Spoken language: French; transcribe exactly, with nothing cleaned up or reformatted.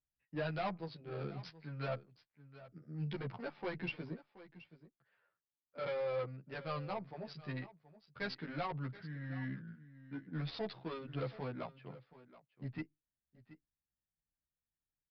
Il y a un arbre dans une, une, une, la, une de mes premières forêts que je faisais. Euh, il y avait un arbre, vraiment c'était presque l'arbre le plus, le, le centre de la forêt de l'arbre, tu vois. Il était, il était